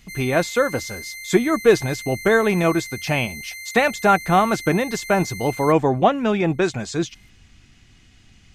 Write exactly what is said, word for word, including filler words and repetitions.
P S services, so your business will barely notice the change. Stamps dot com has been indispensable for over one million businesses.